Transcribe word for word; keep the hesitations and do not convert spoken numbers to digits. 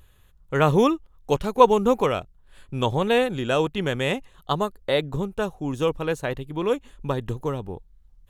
ৰাহুল! কথা কোৱা বন্ধ কৰা, নহ'লে লীলাৱতী মেমে আমাক এক ঘণ্টা সূৰ্য্যৰ ফালে চাই থাকিবলৈ বাধ্য কৰাব।